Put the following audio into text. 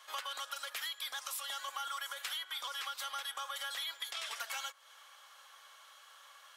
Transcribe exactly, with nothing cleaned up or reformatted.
Papa no te criqui, nata sognando maluri ve creepy. Ori mangia mariba vega limpi.